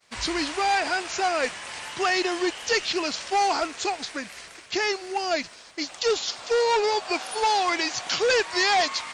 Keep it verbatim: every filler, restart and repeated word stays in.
To his right hand side, played a ridiculous forehand topspin, came wide, he's just fallen on the floor and it's clipped the edge.